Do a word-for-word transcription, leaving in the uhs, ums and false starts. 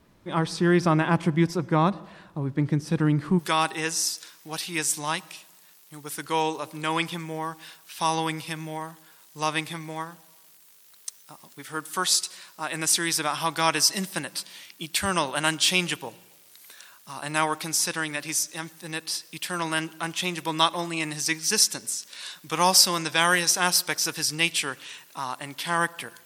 Our series on the attributes of God, uh, we've been considering who God is, what he is like, you know, with the goal of knowing him more, following him more, loving him more. Uh, we've heard first uh, in the series about how God is infinite, eternal, and unchangeable. Uh, and now we're considering that he's infinite, eternal, and unchangeable not only in his existence, but also in the various aspects of his nature uh, and character.